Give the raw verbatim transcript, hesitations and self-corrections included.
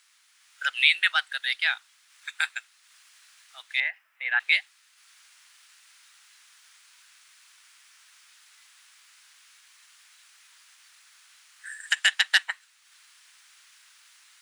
मतलब नींद में बात कर रहे हैं क्या? ओके, फिर आगे?